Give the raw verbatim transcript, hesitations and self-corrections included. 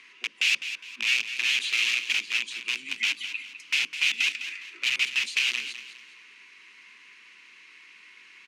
Nós temos aí a prisão desses dois indivíduos que, eu acredito, eram responsáveis